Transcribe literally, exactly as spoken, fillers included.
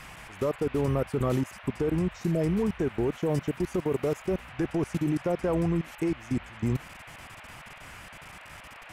dată de un naționalism puternic și mai multe voci au început să vorbească de posibilitatea unui exit din